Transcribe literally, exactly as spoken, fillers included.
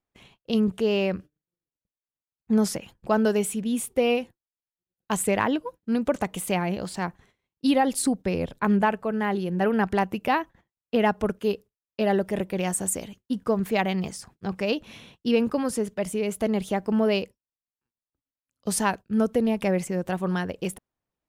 en que, no sé, cuando decidiste hacer algo, no importa qué sea, ¿eh? O sea, ir al súper, andar con alguien, dar una plática, era porque era lo que requerías hacer y confiar en eso, ¿ok? Y ven cómo se percibe esta energía como de, o sea, no tenía que haber sido de otra forma de esta.